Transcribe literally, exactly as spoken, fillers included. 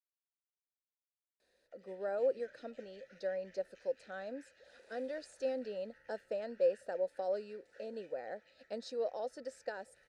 Grow your company during difficult times, understanding a fan base that will follow you anywhere, and she will also discuss